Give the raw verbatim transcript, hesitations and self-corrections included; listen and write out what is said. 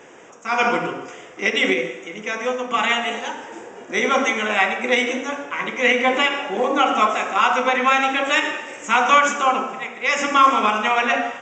സ്ഥലം വിട്ടു. എനിവേ എനിക്കധികമൊന്നും പറയാനില്ല. ദൈവം നിങ്ങളെ അനുഗ്രഹിക്കുന്ന അനുഗ്രഹിക്കട്ടെ. പോകുന്നിടത്തൊക്കെ കാത്തു പരിപാലിക്കട്ടെ. സന്തോഷത്തോടും പിന്നെ ഗ്രേസ് മാമ പറഞ്ഞ പോലെ